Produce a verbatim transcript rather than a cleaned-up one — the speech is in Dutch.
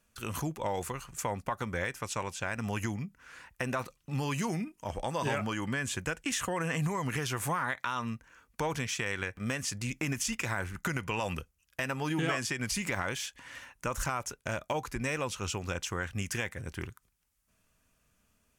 er een groep over van pak een beet, wat zal het zijn, een miljoen. En dat miljoen, of anderhalf ja. miljoen mensen, dat is gewoon een enorm reservoir aan potentiële mensen die in het ziekenhuis kunnen belanden. En een miljoen ja. mensen in het ziekenhuis, dat gaat uh, ook de Nederlandse gezondheidszorg niet trekken natuurlijk.